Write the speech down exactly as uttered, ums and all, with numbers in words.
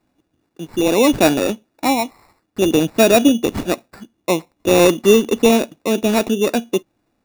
i flera år sedan nu. Ja. Till din förra vinterkrock. Och, eh, du, och det här tog ju upp